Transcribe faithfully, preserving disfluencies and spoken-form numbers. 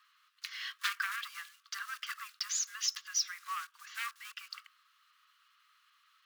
My guardian delicately dismissed this remark without making